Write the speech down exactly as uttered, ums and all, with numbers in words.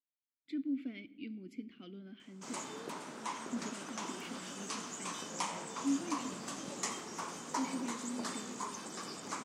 这部分与母亲讨论了很久，不知道到底是哪一种爱，你为什么？这是外公的歌。